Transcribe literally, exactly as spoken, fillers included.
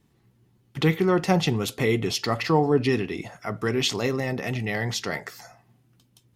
Particular attention was paid to structural rigidity, a British Leyland engineering strength.